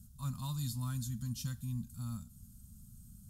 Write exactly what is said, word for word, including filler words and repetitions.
on all these lines we've been checking, uh,